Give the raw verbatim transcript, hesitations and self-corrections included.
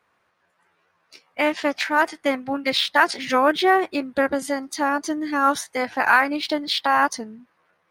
Er vertrat den Bundesstaat Georgia im Repräsentantenhaus der Vereinigten Staaten.